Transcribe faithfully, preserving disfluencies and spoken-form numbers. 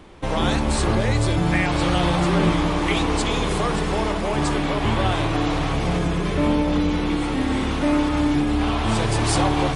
Bryant surveys and nails another three. eighteen first quarter points for Kobe Bryant. Sets himself up.